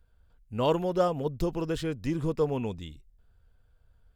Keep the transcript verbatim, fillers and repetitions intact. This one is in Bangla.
নর্মদা মধ্যপ্রদেশের দীর্ঘতম নদী।